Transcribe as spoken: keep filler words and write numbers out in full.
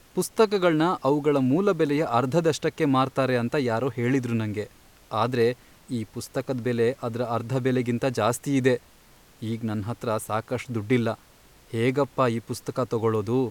ಪುಸ್ತಕಗಳ್ನ ಅವ್ಗಳ ಮೂಲ ಬೆಲೆಯ ಅರ್ಧದಷ್ಟಕ್ಕೆ ಮಾರ್ತಾರೆ ಅಂತ ಯಾರೋ ಹೇಳಿದ್ರು ನಂಗೆ. ಆದ್ರೆ ಈ ಪುಸ್ತಕದ್ ಬೆಲೆ ಅದ್ರ ಅರ್ಧ ಬೆಲೆಗಿಂತ ಜಾಸ್ತಿ ಇದೆ. ಈಗ್ ನನ್ಹತ್ರ ಸಾಕಷ್ಟ್ ದುಡ್ಡಿಲ್ಲ. ಹೇಗಪ್ಪಾ ಈ ಪುಸ್ತಕ ತಗೊಳೋದು?